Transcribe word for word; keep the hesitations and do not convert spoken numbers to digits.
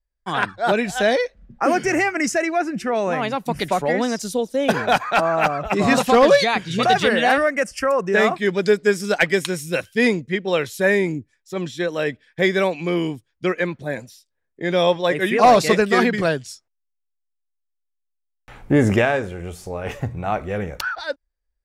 What did he say? I looked at him and he said he wasn't trolling. No, he's not fucking trolling. That's his whole thing. uh, he's trolling. Jack, did you hit the gym today? Everyone gets trolled. You Thank know? you, but this, this is, I guess, this is a thing. People are saying some shit like, "Hey, they don't move. They're implants." You know, like, they are you? Oh, like so they're not implants. These guys are just like not getting it.